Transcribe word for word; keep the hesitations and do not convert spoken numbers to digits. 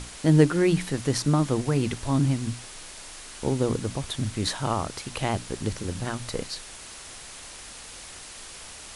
Then the grief of this mother weighed upon him, although at the bottom of his heart he cared but little about it.